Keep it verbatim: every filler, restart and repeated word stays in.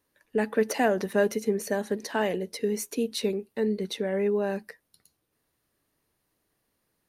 Lacretelle devoted himself entirely to his teaching and literary work.